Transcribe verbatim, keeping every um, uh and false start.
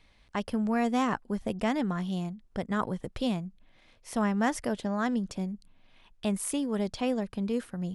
I can wear that with a gun in my hand, but not with a pen, so I must go to Lymington and see what a tailor can do for me.